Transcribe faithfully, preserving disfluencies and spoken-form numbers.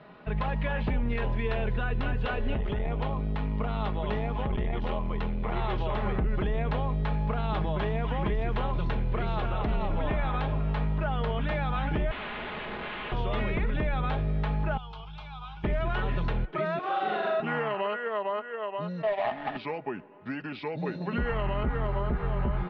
Покажи мне дверь, задник, задник, влево, вправо, влево, влево, вправо, влево, вправо, влево, влево, вправо, влево, вправо, влево, влево, влево, вправо, влево, вправо, лево, лево, лево, жопой, двигай жопой, влево, лево, лево.